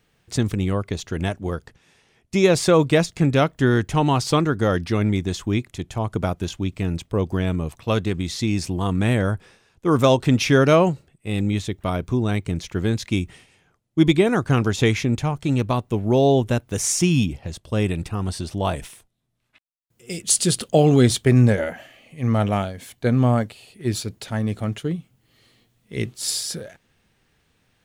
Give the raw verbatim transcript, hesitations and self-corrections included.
Symphony Orchestra Network. D S O guest conductor Thomas Sondergaard joined me this week to talk about this weekend's program of Claude Debussy's La Mer, the Ravel Concerto, and music by Poulenc and Stravinsky. We began our conversation talking about the role that the sea has played in Thomas's life. It's just always been there in my life. Denmark is a tiny country. It's